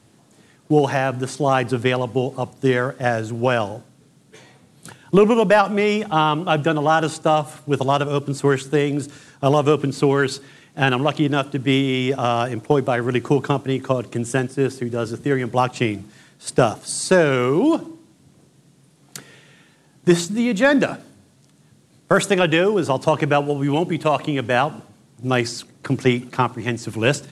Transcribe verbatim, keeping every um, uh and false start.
We'll have the slides available up there as well. A little bit about me. Um, I've done a lot of stuff with a lot of open source things. I love open source, and I'm lucky enough to be uh, employed by a really cool company called ConsenSys, who does Ethereum blockchain stuff. So, this is the agenda. First thing I'll do is I'll talk about what we won't be talking about. Nice, complete, comprehensive list.